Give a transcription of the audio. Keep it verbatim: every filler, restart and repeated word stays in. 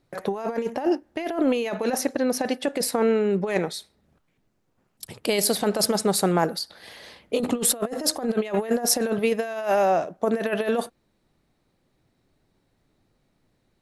actuaban y tal, pero mi abuela siempre nos ha dicho que son buenos, que esos fantasmas no son malos. Incluso a veces cuando a mi abuela se le olvida poner el reloj